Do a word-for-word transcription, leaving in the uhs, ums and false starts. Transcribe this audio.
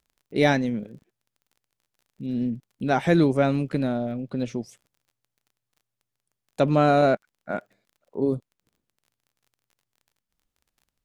يعني. م- لا حلو فعلا، ممكن أ... ممكن اشوف. طب ما أ- قول.